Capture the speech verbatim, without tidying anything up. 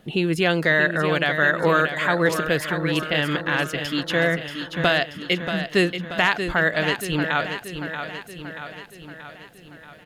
he was younger he was or younger, whatever, or, or whatever, how we're or supposed to read him as a teacher. As a teacher. But it, but the, it, that the, part of it seemed out.